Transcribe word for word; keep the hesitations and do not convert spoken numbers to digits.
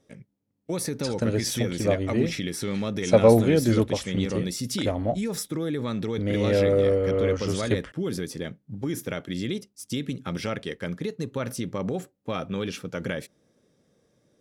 После того, как исследователи обучили свою модель на основе сверточной нейронной сети, ее встроили в Android-приложение, которое позволяет пользователям быстро определить степень обжарки конкретной партии бобов по одной лишь фотографии.